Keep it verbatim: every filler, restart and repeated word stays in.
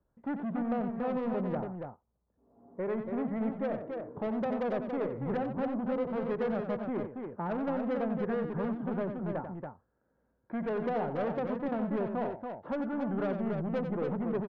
그 기둥만 세워놓은 겁니다. 엘에이치는 뒤늦게 건담과 같이 무장판 구조로 설계된 아파트 아흔한 개 단지를 전수조사했습니다. 그 결과 열다섯 개 단지에서 철분 누락이 무더기로 확인됐습니다.